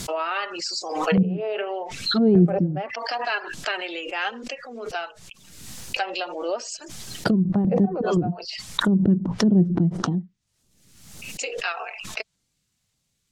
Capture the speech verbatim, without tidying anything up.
y su sombrero. Uy, me parece una época tan, tan elegante como tan, tan glamurosa. Comparto, Eso me gusta mucho. Comparto tu respuesta. Sí, ah, bueno.